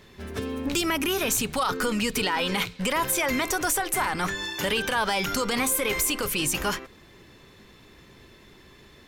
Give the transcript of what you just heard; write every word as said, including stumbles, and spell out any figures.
Dimagrire si può con Beauty Line, grazie al metodo Salzano. Ritrova il tuo benessere psicofisico.